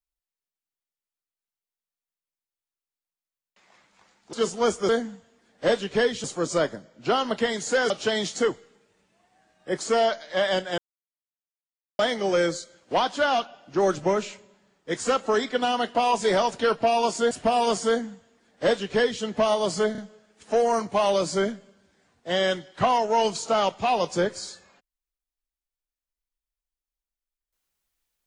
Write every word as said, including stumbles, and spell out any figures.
Just listen to education for a second. John McCain says change too. Except, and, and the angle is, watch out, George Bush. Except for economic policy, healthcare policy, policy, education policy, foreign policy, and Karl Rove style politics.